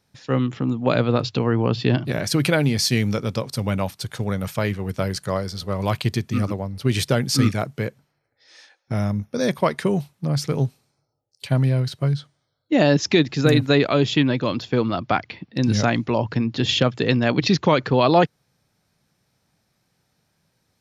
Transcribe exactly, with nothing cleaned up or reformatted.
from from whatever that story was. Yeah, yeah. So we can only assume that the Doctor went off to call in a favour with those guys as well, like he did the mm. other ones. We just don't see mm. that bit. Um, but they're quite cool. Nice little cameo, I suppose. Yeah, it's good because they, yeah. they I assume they got them to film that back in the yeah. same block and just shoved it in there, which is quite cool. I like